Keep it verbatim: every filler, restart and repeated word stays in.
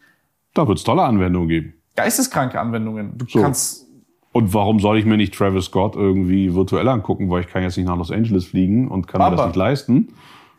Da wird es tolle Anwendungen geben. Geisteskranke Anwendungen. Du so. kannst... Und warum soll ich mir nicht Travis Scott irgendwie virtuell angucken, weil ich kann jetzt nicht nach Los Angeles fliegen und kann Papa. mir das nicht leisten.